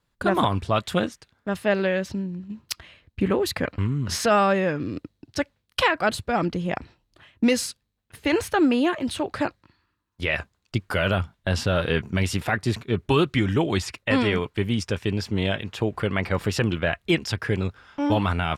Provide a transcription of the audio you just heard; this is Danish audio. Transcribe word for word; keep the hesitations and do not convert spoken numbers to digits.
Come on, plot twist. I hvert fald øh, sådan biologisk køn. Mm. Så, øh, så kan jeg godt spørge om det her. Miss, findes der mere end to køn? Ja, det gør der. Altså, øh, man kan sige faktisk, øh, både biologisk er mm. det jo bevist, der findes mere end to køn. Man kan jo for eksempel være interkønnet, mm. hvor man har